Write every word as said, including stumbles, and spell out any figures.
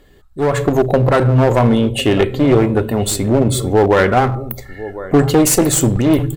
Eu acho que eu vou comprar novamente ele aqui, eu ainda tenho uns segundos, vou aguardar, porque aí se ele subir,